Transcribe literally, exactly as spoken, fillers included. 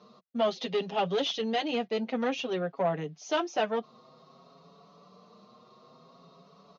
Most have been published and many have been commercially recorded, some several